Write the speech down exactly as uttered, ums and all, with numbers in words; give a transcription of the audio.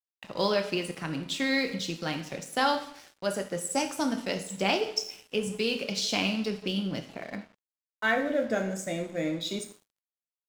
all her fears are coming true and she blames herself? Was it the sex on the first date? Is Big ashamed of being with her? I would have done the same thing. She's